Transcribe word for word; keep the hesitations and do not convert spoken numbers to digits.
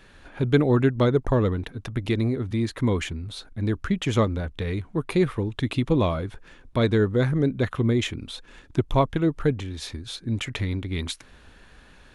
had been ordered by the Parliament at the beginning of these commotions, and their preachers on that day were careful to keep alive, by their vehement declamations, the popular prejudices entertained against them.